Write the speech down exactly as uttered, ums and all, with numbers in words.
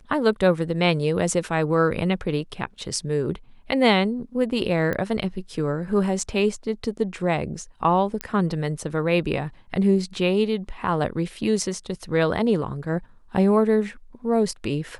I looked over the menu as if I were in a pretty captious mood, and then, with the air of an epicure who has tasted to the dregs all the condiments of Arabia and whose jaded palate refuses to thrill any longer, I ordered roast beef.